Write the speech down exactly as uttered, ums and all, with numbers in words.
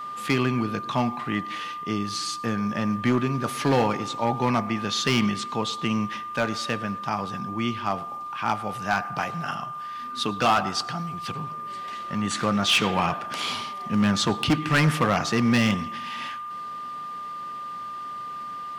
filling with the concrete is and, and building the floor is all gonna be the same. It's costing thirty-seven thousand. We have half of that by now. So God is coming through and He's gonna show up. Amen. So keep praying for us. Amen.